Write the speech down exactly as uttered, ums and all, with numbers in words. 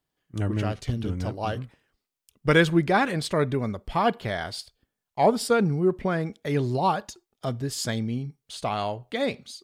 I which I tended to like. One. But as we got and started doing the podcast, all of a sudden we were playing a lot of this samey style games.